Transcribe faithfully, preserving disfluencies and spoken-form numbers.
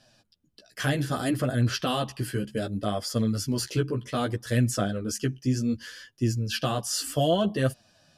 kein Verein von einem Staat geführt werden darf, sondern es muss klipp und klar getrennt sein. Und es gibt diesen, diesen Staatsfonds, der